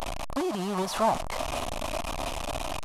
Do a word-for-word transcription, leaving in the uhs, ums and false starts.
Edie was right.